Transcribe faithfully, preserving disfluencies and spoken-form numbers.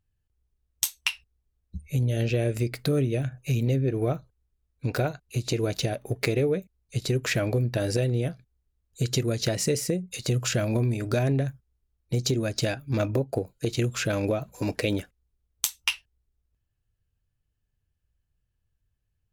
Enyanja ya Victoria eine ebirwa nka ekirwa kya Ukerewe ekirikushangwa omu Tanzania, ekirwa kya Sese ekirikushangwa omu Uganda n'ekirwa kya Maboko ekirikushangwa omu Kenya.